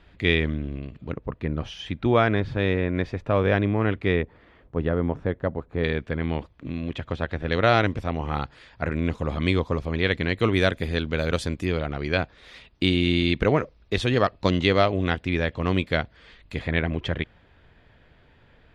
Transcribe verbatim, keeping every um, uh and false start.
que, bueno, porque nos sitúa en ese, en ese estado de ánimo en el que pues ya vemos cerca pues que tenemos muchas cosas que celebrar, empezamos a, a reunirnos con los amigos, con los familiares, que no hay que olvidar que es el verdadero sentido de la Navidad. Y pero bueno, eso lleva conlleva una actividad económica que genera mucha riqueza.